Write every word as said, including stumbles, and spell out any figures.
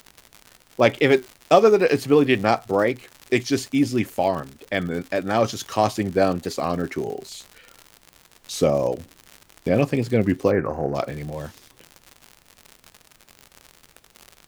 Like, if it, other than its ability to not break, it's just easily farmed, and, and now it's just costing them dishonor tools. So, yeah, I don't think it's going to be played a whole lot anymore.